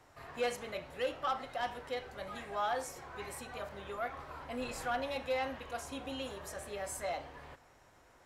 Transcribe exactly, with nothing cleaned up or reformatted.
He has been a great public advocate when he was with the City of New York, and he is running again because he believes, as he has said,